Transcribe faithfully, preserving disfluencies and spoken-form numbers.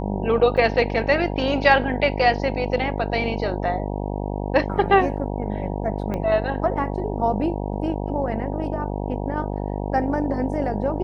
Ludo कैसे खेलते हैं, तीन चार घंटे कैसे बीत रहे हैं पता ही नहीं चलता है। हाँ, ये तो है सच में। है ना? और एक्चुअली हॉबी वो है ना कि आप इतना तन मन धन से लग जाओ कि